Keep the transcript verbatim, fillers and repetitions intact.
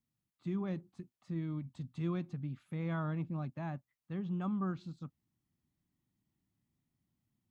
do it to to do it to be fair or anything like that. There's numbers to support